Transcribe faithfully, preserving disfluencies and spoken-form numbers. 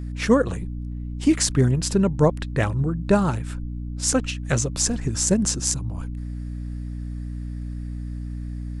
Shortly, he experienced an abrupt downward dive, such as upset his senses somewhat.